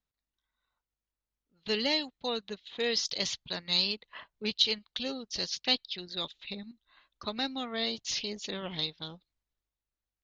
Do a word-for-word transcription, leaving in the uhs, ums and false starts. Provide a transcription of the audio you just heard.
The Leopold the First Esplanade, which includes a statue of him, commemorates his arrival.